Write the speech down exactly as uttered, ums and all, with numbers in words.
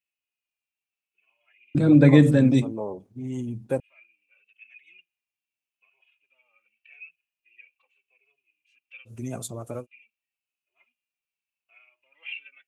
جامدة جدا دي. الله يبارك. جنيه او سبعة آلاف